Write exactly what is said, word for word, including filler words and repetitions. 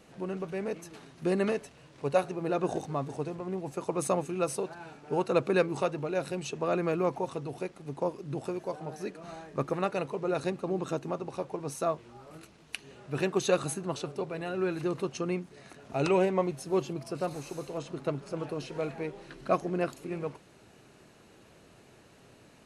בונן בה באמת, בעין אמת. פותחתי במילה בחוכמה, וחותם במילים רופא כל בשר מפליא לעשות, לראות על הפלא המיוחד לבעלי החיים שברא להם האלוה הכוח הדוחק וכוח דוחה וכוח המחזיק, והכוונה כאן הכל בעלי החיים כאמור בחתימת הברכה כל בשר. וכן קושר החסיד מחשבתו בעניין אלו על ידי אותות שונים, הלא הם המצוות שמקצתם פורשו בתורה שבכתב, מקצתם בתורה שבעל פה, כך הוא מניח תפילין